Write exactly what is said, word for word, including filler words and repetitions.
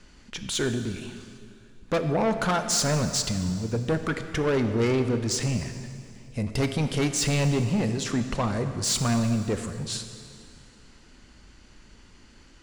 Which absurdity. But Walcott silenced him with a deprecatory wave of his hand, and taking Kate's hand in his, replied with smiling indifference,